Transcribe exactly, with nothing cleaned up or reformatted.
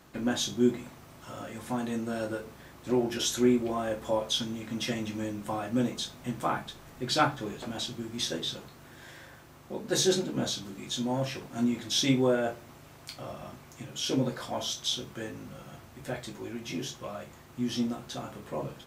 in Mesa Boogie. Uh, you'll find in there that they're all just three wire pots and you can change them in five minutes. In fact, exactly as Mesa Boogie say so. Well, this isn't a Mesa Boogie, it's a Marshall, and you can see where uh, you know, some of the costs have been uh, effectively reduced by using that type of product.